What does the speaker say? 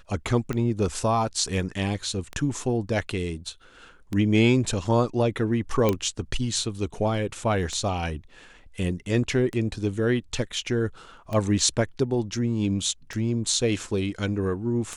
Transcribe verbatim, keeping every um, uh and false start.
accompany the thoughts and acts of two full decades, remain to haunt like a reproach the peace of the quiet fireside, and enter into the very texture of respectable dreams dreamed safely under a roof